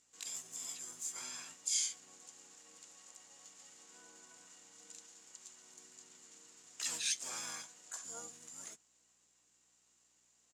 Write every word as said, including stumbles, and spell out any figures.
Każda komórka